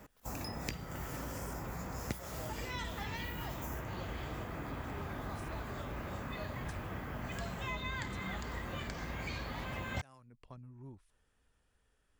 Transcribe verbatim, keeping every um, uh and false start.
Down upon a roof.